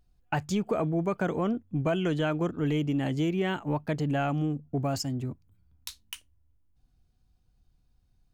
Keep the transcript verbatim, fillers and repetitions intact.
Atiku Abubakar on ballo jagorɗo leydi Nigeria wakkati laamu Obasanjo.